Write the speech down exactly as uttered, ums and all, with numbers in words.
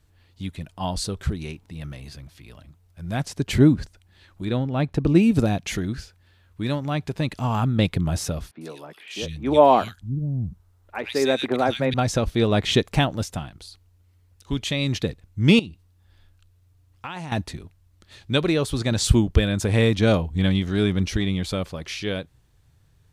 you can also create the amazing feeling. And that's the truth. We don't like to believe that truth. We don't like to think, oh, I'm making myself feel like shit. You are. I say that because I've made myself feel like shit countless times. Who changed it? Me. I had to. Nobody else was going to swoop in and say, hey, Joe, you know, you've really been treating yourself like shit.